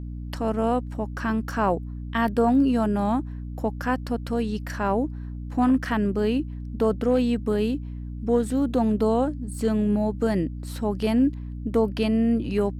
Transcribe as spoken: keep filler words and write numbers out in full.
थरफखाङखाव आदं यन खखाथथयिखाव फनखानबै दद्रयिबै बजुदंद जोंमबोन सगेन दगेनयफ।